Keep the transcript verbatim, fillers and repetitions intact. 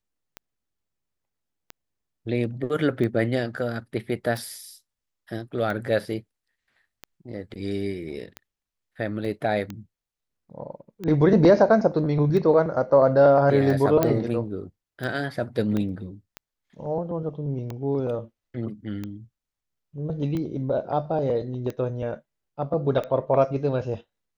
Libur lebih banyak ke aktivitas eh, keluarga sih. Jadi family time. Oh, liburnya biasa kan Sabtu Minggu gitu kan? Atau ada hari Ya, libur Sabtu lain gitu? Minggu. Ah, ah, Sabtu Minggu. Oh, cuma Sabtu Minggu ya. Mm-mm. Mas jadi iba- apa ya ini jatuhnya? Apa budak korporat gitu Mas ya?